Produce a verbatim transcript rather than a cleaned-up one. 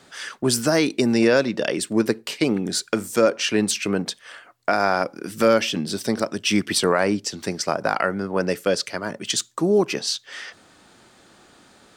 was they, in the early days, were the kings of virtual instrument uh, versions of things like the Jupiter eight and things like that. I remember when they first came out, it was just gorgeous.